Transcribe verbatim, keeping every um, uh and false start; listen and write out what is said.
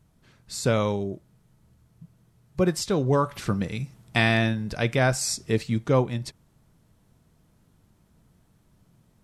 So, but it still worked for me. And I guess if you go into